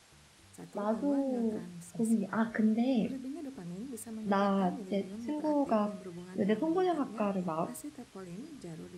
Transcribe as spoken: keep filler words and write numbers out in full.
나도 고민이, 아, 근데, 나 제 친구가 의대 송분형학과를 나,